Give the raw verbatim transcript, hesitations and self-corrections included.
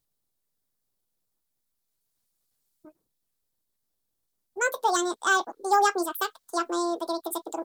Mantıklı yani eğer bir yol yapmayacaksak, yapmayı da gerektirecek bir durum